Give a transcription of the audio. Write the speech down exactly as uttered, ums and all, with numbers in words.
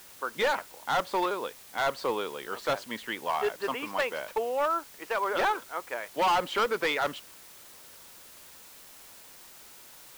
for example. Yeah, absolutely, absolutely, or okay. Sesame Street Live, did, did something these like that. Tour? Is that what? Yeah. Okay. Well, I'm sure that they. I'm.